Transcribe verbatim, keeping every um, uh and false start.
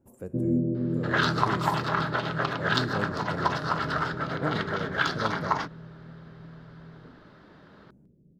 Alapvető része a mi vagyunk a nem olyan rendben.